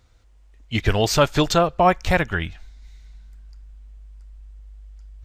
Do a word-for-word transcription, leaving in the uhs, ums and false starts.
You can also filter by category.